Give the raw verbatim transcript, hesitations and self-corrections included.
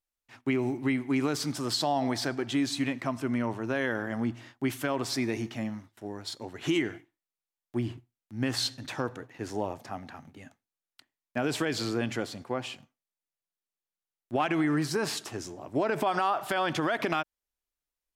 We, we, we listen to the song, we say, but Jesus, you didn't come through me over there. And we, we fail to see that he came for us over here. We misinterpret his love time and time again. Now, this raises an interesting question. Why do we resist his love? What if I'm not failing to recognize